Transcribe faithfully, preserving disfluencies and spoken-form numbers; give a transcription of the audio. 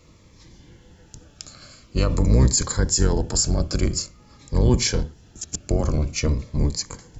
Я бы мультик хотела посмотреть, но лучше порно чем мультик.